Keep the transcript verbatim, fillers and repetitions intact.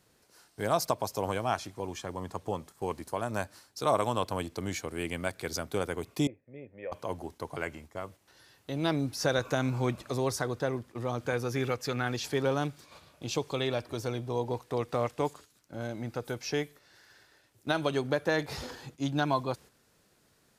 Én azt tapasztalom, hogy a másik valóságban, mintha pont fordítva lenne. Szóval arra gondoltam, hogy itt a műsor végén megkérdezem tőletek, hogy ti mi miatt aggódtok a leginkább? Én nem szeretem, hogy az országot eluralta ez az irracionális félelem. Én sokkal életközelibb dolgoktól tartok, mint a többség. Nem vagyok beteg, így nem aggaszt